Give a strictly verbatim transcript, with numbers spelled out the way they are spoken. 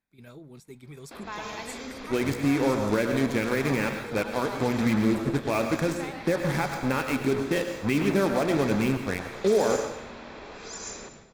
You know, once they give me those coupons. Legacy or revenue-generating apps that aren't going to be moved to the cloud because they're perhaps not a good fit. Maybe they're running on a mainframe, or